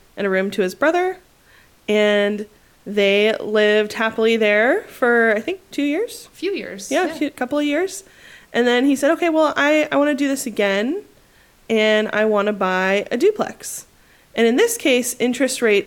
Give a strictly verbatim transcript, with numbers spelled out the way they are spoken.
and a room to his brother. And they lived happily there for, I think, two years. A few years. Yeah, yeah. A few, couple of years. And then he said, okay, well, I, I want to do this again, and I want to buy a duplex. And in this case, interest rates